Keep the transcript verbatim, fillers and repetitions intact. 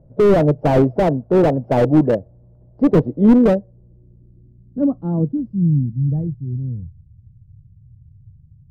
对人嘅财产、对人嘅财物咧，这就是因咧。那么后出世未来世呢？